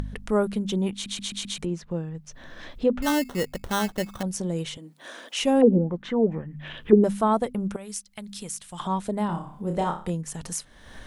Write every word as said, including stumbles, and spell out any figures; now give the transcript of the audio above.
broken Janucci these words. He applied to it the path of consolation, showing him the children whom the father embraced and kissed for half an hour without being satisfied.